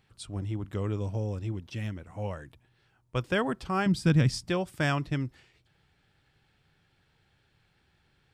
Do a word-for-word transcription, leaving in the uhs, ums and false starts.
when he would go to the hole and he would jam it hard. But there were times that I still found him